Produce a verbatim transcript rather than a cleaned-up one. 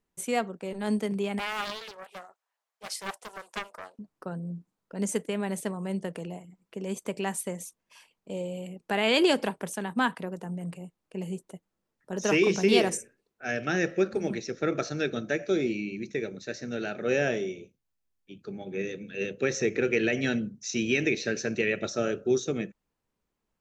porque no entendía nada de él y vos lo, le ayudaste un montón con, con, con ese tema en ese momento que le, que le diste clases eh, para él y otras personas más, creo que también que, que les diste, para otros sí, compañeros. Sí. Además después como que se fueron pasando el contacto y viste como se haciendo la rueda y, y como que después creo que el año siguiente, que ya el Santi había pasado de curso, me